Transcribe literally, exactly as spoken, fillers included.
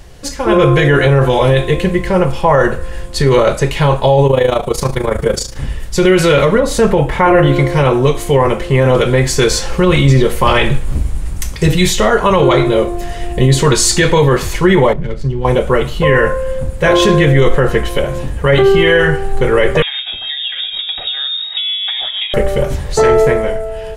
It's kind of a bigger interval, and it, it can be kind of hard to uh, to count all the way up with something like this. So there's a, a real simple pattern you can kind of look for on a piano that makes this really easy to find. If you start on a white note and you sort of skip over three white notes and you wind up right here, that should give you a perfect fifth. Right here, go to right there, perfect fifth. Same thing there.